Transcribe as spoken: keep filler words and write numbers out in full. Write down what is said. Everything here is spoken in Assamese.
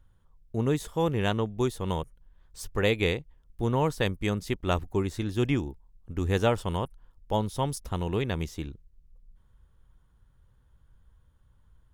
ঊনৈশ শ নিৰানব্বৈ চনত স্প্ৰেগে পুনৰ চেম্পিয়নশ্বিপ লাভ কৰিছিল যদিও দুহেজাৰ চনত পঞ্চম স্থানলৈ নামিছিল।